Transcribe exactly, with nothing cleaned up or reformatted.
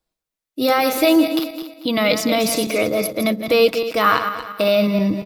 Yeah, I think, you know, it's no secret there's been a big gap in